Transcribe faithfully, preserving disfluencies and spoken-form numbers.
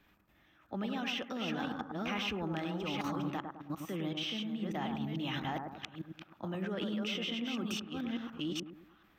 我们要是饿了，它是我们永恒的赐人生命的灵粮。我们若因吃生肉体，